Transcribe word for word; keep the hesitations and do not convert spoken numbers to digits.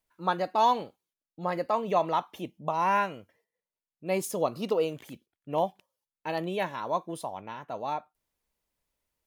มันจะต้องมันจะต้องยอมรับผิดบ้างในส่วนที่ตัวเองผิดเนาะอันนี้อย่าหาว่ากูสอนนะแต่ว่า